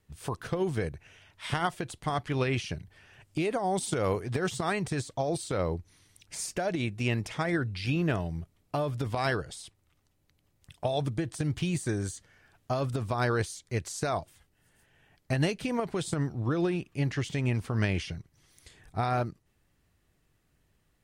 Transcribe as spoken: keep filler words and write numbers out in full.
for COVID, half its population. It also, their scientists also studied the entire genome of the virus, all the bits and pieces of the virus itself. And they came up with some really interesting information. Um,